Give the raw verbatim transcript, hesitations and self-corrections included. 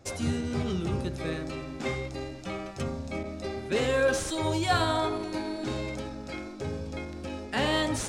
Still look at them, they're so young and